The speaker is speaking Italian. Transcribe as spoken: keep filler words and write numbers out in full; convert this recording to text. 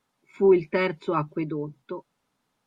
Fu il terzo acquedotto.